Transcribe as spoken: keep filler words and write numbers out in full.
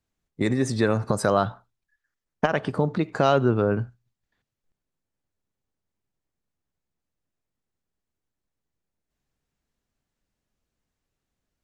E eles decidiram cancelar. Cara, que complicado, velho.